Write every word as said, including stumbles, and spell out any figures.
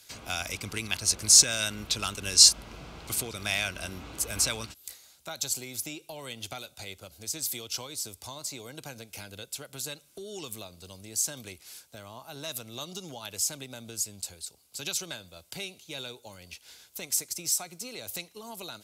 Uh, it can bring matters of concern to Londoners before the Mayor and, and, and so on. That just leaves the orange ballot paper. This is for your choice of party or independent candidate to represent all of London on the Assembly. There are eleven London-wide Assembly members in total. So just remember, pink, yellow, orange. Think sixties psychedelia, think lava lamp.